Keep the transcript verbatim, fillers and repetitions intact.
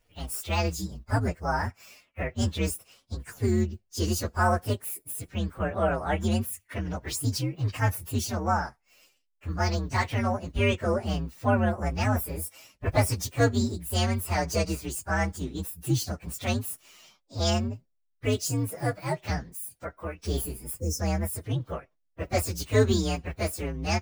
and strategy in public law. Her interests include judicial politics, Supreme Court oral arguments, criminal procedure, and constitutional law. Combining doctrinal, empirical, and formal analysis, Professor Jacoby examines how judges respond to institutional constraints and predictions of outcomes for court cases, especially on the Supreme Court. Professor Jacoby and Professor